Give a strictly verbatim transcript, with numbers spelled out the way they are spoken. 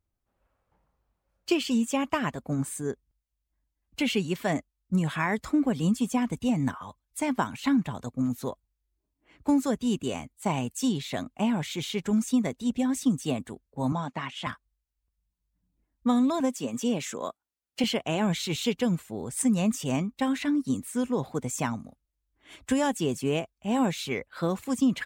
这是一家大的公司。这是一份女孩通过邻居家的电脑在网上找的工作，工作地点在冀省 L 市市中心的地标性建筑国贸大厦。网络的简介说，这是 L 市市政府四年前招商引资落户的项目，主要解决 L 市和附近城